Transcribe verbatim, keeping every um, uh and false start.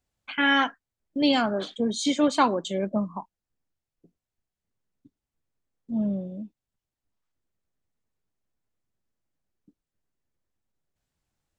它那样的就是吸收效果其实更好。嗯，